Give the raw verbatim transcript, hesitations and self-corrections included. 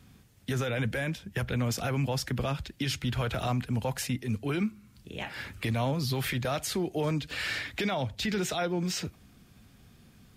Ihr seid eine Band, ihr habt ein neues Album rausgebracht, ihr spielt heute Abend im Roxy in Ulm. Ja. Genau, so viel dazu. Und genau, Titel des Albums